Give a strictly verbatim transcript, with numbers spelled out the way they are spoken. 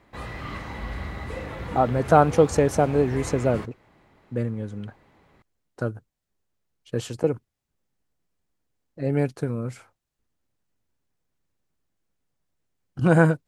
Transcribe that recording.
Abi Metehan'ı çok sevsem de Jules Sezar'dır. Benim gözümde. Tabii. Şaşırtırım. Emir Timur.